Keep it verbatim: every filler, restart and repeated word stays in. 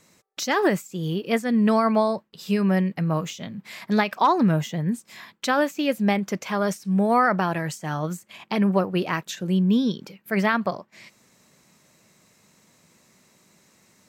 Jealousy is a normal human emotion. And like all emotions, jealousy is meant to tell us more about ourselves and what we actually need. For example,